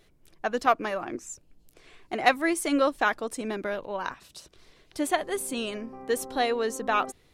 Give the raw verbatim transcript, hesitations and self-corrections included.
at the top of my lungs. And every single faculty member laughed. To set the scene, this play was about